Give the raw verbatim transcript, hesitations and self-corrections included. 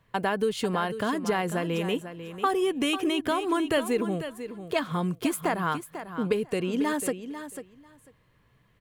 اعداد و شمار کا جائزہ لینے اور یہ دیکھنے کا منتظر ہوں کہ ہم کس طرح بہتری لا سکتے ہیں۔